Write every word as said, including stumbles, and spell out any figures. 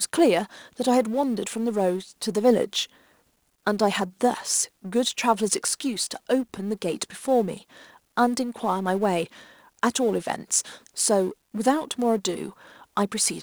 was clear that I had wandered from the road to the village, and I had thus good traveller's excuse to open the gate before me, and inquire my way, at all events, so, without more ado, I proceeded